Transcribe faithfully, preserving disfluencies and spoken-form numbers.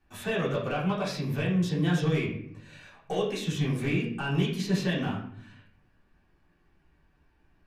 Φέροντα πράγματα συμβαίνουν σε μια ζωή. Ό,τι σου συμβεί ανήκει σε σένα.